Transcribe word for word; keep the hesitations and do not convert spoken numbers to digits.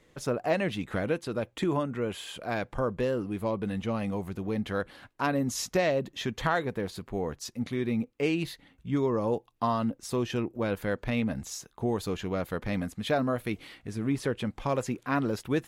universal energy credit, so that two hundred uh, per bill we've all been enjoying over the winter, and instead should target their supports, including eight euro on social welfare payments, core social welfare payments. Michelle Murphy is a research and policy analyst with